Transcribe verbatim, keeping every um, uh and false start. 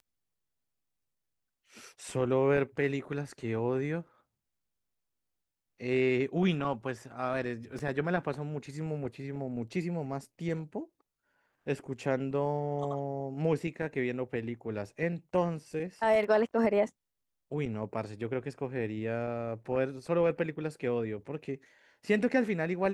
Solo ver películas que odio. Eh, uy, no, pues a ver, es- o sea, yo me la paso muchísimo, muchísimo, muchísimo más tiempo escuchando música que viendo películas. Entonces, A ver, ¿cuál escogerías? uy, no, parce, yo creo que escogería poder solo ver películas que odio, porque siento que al final igual